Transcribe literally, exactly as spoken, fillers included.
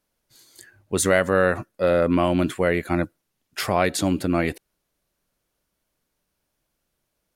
Was there ever a moment where you kind of tried something or you